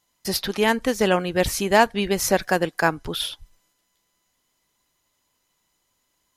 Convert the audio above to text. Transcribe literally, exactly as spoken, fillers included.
Los estudiantes de la universidad vive cerca del campus.